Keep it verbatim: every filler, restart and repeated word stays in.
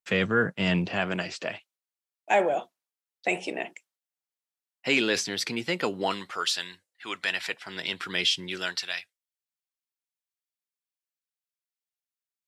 favor and have a nice day. I will. Thank you, Nick. Hey, listeners, can you think of one person who would benefit from the information you learned today?